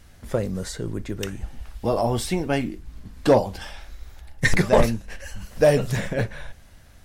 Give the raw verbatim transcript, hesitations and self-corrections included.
famous, who would you be? Well, I was thinking about God. God. Then, then